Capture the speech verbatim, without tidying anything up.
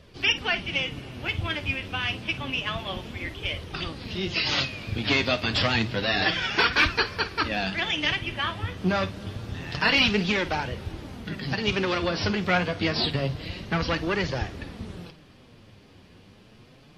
Big question is, which one of you is buying Tickle Me Elmo for your kids? Oh, geez. We gave up on trying for that. Yeah. Really? None of you got one? No. I didn't even hear about it. I didn't even know what it was. Somebody brought it up yesterday, and I was like, what is that?